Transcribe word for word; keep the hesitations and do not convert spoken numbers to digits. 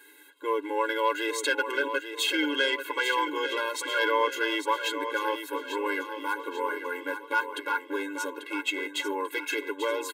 Good morning, Audrey. I stayed up a little bit too late for my own good last night, Audrey, watching the golf of Rory McIlroy, where he made back-to-back wins on the P G A Tour. Victory at the Wells